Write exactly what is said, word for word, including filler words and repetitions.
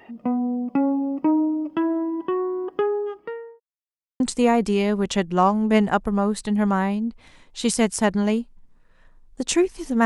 The idea which had long been uppermost in her mind, she said suddenly, "The truth of the